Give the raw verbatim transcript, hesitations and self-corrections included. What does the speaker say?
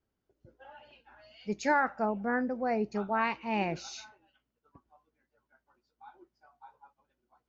The charcoal burned away to white ash.